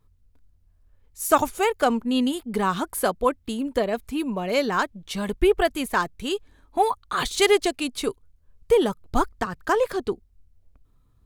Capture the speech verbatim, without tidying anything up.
Software કંપનીની ગ્રાહક support team તરફથી મળેલા ઝડપી પ્રતિસાદથી હું આશ્ચર્યચકિત છું. તે લગભગ તાત્કાલિક હતું!